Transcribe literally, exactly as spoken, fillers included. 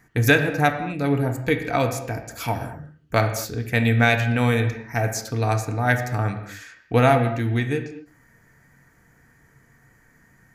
If that had happened, I would have picked out that car. But uh, can you imagine knowing it had to last a lifetime, what I would do with it?